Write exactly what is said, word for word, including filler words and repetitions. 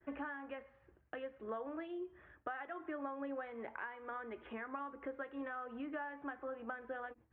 I kind of guess I guess lonely, but I don't feel lonely when I'm on the camera because, like, you know, you guys, my fluffy buns, are like